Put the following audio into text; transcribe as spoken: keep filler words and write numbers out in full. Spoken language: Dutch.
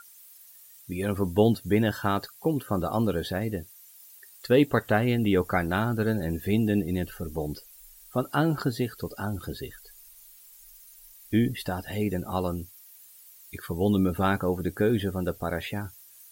Wie een verbond binnengaat, komt van de andere zijde. Twee partijen die elkaar naderen en vinden in het verbond, van aangezicht tot aangezicht. U staat heden allen. Ik verwonder me vaak over de keuze van de parasha,